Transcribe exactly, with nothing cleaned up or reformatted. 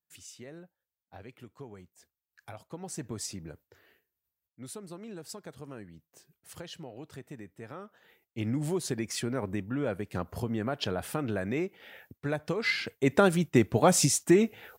officielle avec le Koweït. Alors comment c'est possible ? Nous sommes en mille neuf cent quatre-vingt-huit, fraîchement retraité des terrains et nouveau sélectionneur des Bleus avec un premier match à la fin de l'année. Platoche est invité pour assister